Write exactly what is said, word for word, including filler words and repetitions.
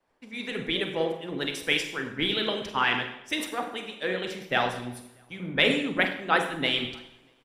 Those of you that have been involved in the Linux space for a really long time, since roughly the early two thousands, you may recognize the name